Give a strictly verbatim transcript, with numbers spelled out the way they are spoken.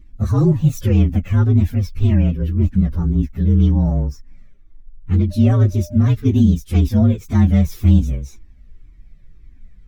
The whole history of the Carboniferous period was written upon these gloomy walls, and a geologist might with ease trace all its diverse phases.